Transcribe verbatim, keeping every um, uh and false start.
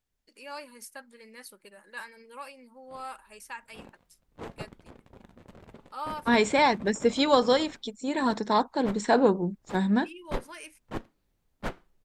ال إيه آي هيستبدل الناس وكده، لا انا من رأيي ان هو هيساعد اي حد بجد يعني. اه في هيساعد، بس في وظائف كتير هتتعطل بسببه، فاهمة؟ في وظائف